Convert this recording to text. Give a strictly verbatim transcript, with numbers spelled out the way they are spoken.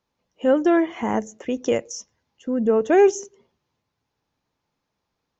Hildur has three kids: two daughters,